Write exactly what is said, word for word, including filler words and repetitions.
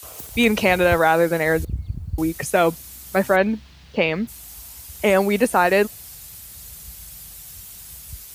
be in Canada rather than Arizona week. So my friend came and we decided